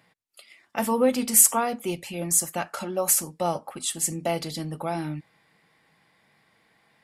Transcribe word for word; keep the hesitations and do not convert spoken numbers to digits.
I've already described the appearance of that colossal bulk which was embedded in the ground.